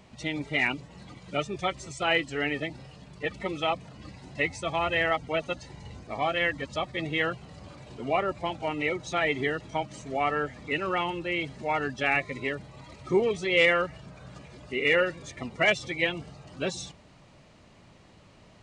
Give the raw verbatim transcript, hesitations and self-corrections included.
tin can. Doesn't touch the sides or anything. It comes up, takes the hot air up with it. The hot air gets up in here. The water pump on the outside here pumps water in around the water jacket here, cools the air. The air is compressed again. This